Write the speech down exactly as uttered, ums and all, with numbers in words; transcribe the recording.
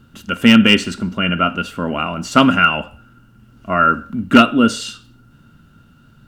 The fan base has complained about this for a while, and somehow our gutless